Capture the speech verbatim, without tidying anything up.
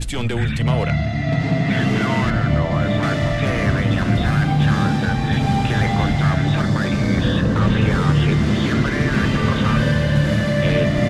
De última hora. No, no, no, es algo que veníamos avanzando, que le contamos al país hacia septiembre del año pasado. Eh,